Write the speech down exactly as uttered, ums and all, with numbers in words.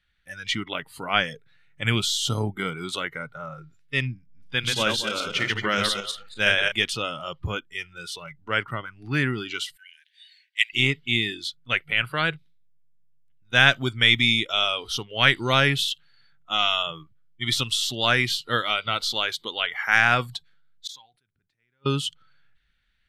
and then she would like fry it, and it was so good. It was like a uh, thin thin sliced uh, uh, chicken breast that yeah. gets uh, uh, put in this like breadcrumb and literally just fried. And it is like pan fried. That with maybe uh, some white rice, uh, maybe some sliced or uh, not sliced, but like halved salted potatoes.